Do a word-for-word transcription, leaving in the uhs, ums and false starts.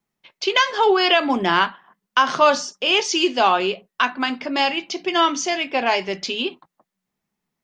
Ti'n anghywir am hwnna, achos es i ddoe ac mae'n cymeryd tipyn o amser i gyrraedd y tŷ.